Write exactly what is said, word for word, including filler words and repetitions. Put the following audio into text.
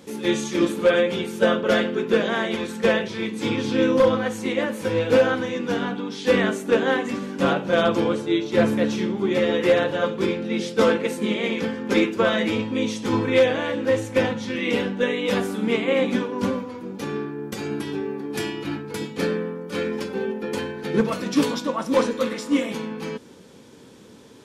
С чувствами собрать пытаюсь, как же тяжело на сердце, раны на душе оставить. Оттого сейчас хочу я рядом быть лишь только с нею, притворить мечту в реальность, как же это я сумею. Любовь — ты чувство, что возможно только с ней.